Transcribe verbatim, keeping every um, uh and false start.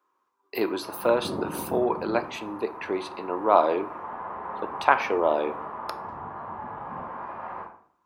It was the first of four election victories in a row for Taschereau.